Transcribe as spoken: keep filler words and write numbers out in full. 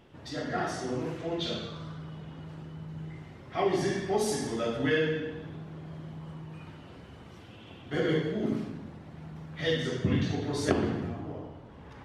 tear gas, there was no puncture. How is it possible that when Bebe Cool heads a political process